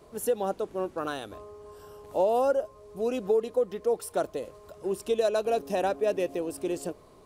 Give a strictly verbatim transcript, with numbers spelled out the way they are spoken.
सबसे महत्वपूर्ण प्राणायाम है और पूरी बॉडी को डिटॉक्स करते हैं। उसके लिए अलग अलग थेरापियाँ देते हैं, उसके लिए